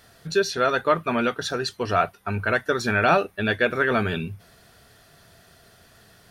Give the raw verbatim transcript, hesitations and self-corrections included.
El peatge serà d'acord amb allò que s'ha disposat, amb caràcter general, en aquest reglament.